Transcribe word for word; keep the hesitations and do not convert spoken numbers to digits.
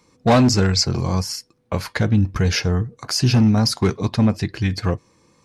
Once there is a loss of cabin pressure, oxygen mask will automatically drop.